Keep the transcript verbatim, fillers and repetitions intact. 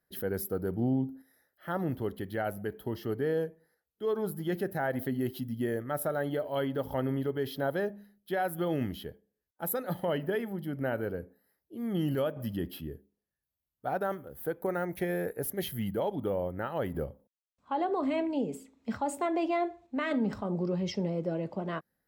فرستاده بود، همونطور که جذب تو شده، دو روز دیگه که تعریف یکی دیگه مثلا یه آیدا خانومی رو بشنوه جذب اون میشه. اصلا آیدایی وجود نداره. این میلاد دیگه کیه؟ بعدم فکر کنم که اسمش ویدا بودا، نه آیدا. حالا مهم نیست. میخواستم بگم من میخوام گروهشون رو اداره کنم.